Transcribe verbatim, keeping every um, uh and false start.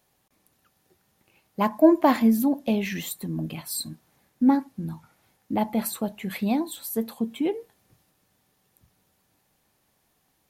La comparaison est juste, mon garçon. Maintenant, n'aperçois-tu rien sur cette rotule ?